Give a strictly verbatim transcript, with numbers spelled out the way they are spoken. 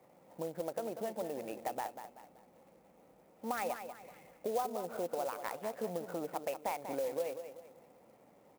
มึงคือมันก็มีเพื่อนคนอื่นอีกแต่แบบไม่อะกูว่ามึงคือตัวหลักอะแค่คือมึงคือสเปคแฟนกูเลยเว้ย